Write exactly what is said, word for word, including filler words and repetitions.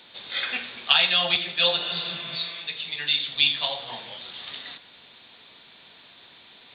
I know we can build it in the communities we call home.